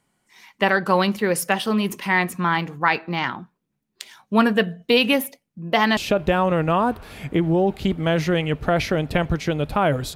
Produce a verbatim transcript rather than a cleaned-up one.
that are going through a special needs parent's mind right now. One of the biggest benefits... Shut down or not, it will keep measuring your pressure and temperature in the tires.